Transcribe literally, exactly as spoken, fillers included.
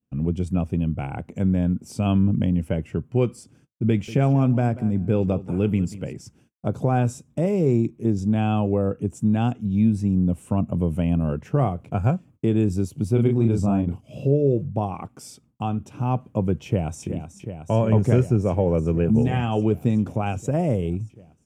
with just nothing in back. And then some manufacturer puts the big, big shell on back, back and they build up the living space. A Class A is now where it's not using the front of a van or a truck. Uh-huh. It is a specifically designed whole box on top of a chassis. chassis. Oh, okay. This is a whole other level. Now, within Class A,